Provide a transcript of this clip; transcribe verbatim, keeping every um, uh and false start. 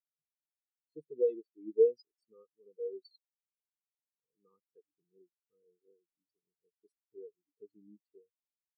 It's just the way this weave is. It's not one of those knots that you can really try and really easily like disappear because you need to